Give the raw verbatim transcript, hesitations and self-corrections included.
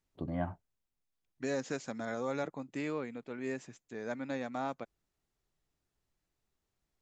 oportunidad. Bien, César, me agradó hablar contigo y no te olvides, este, dame una llamada